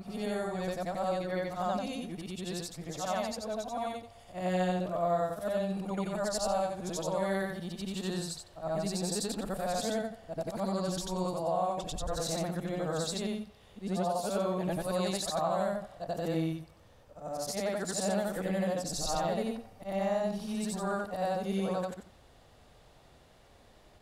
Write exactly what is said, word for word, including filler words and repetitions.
here with Gary Condi, who teaches computer science at West Point, and our friend Nomi Herzog, who's a lawyer. He teaches, uh, he's an assistant professor at the Cumberland School of Law, which is part of Stanford University. He's also an affiliate scholar at the uh, Stanford Center for Internet and Society, and he's worked at the